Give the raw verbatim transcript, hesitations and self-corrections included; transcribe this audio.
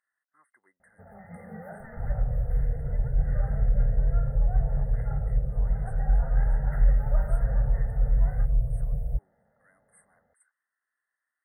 After we'd turned up